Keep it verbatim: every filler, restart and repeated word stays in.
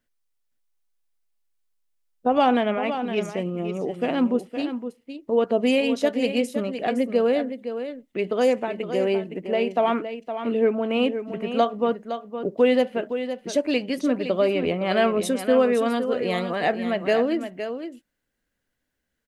طبعا انا معاكي جدا يعني، وفعلا بصي، هو طبيعي شكل جسمك قبل الجواز بيتغير بعد الجواز. بتلاقي طبعا الهرمونات بتتلخبط، وكل ده ف... شكل الجسم بيتغير. يعني انا بشوف صوري وانا صغ- يعني وانا قبل ما اتجوز